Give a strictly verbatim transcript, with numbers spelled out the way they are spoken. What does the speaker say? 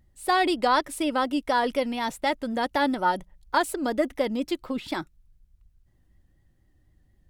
साढ़ी गाह्क सेवा गी काल करने आस्तै तुं'दा धन्नवाद। अस मदद करने च खुश आं।